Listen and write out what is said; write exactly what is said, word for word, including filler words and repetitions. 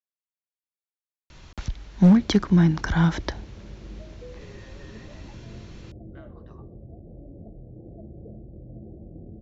Мультик Майнкрафт.